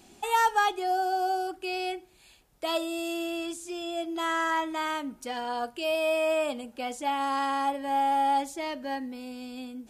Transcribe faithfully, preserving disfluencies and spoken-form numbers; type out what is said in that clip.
vagyok én, te is írnál, nem csak én, keserve sebb, mint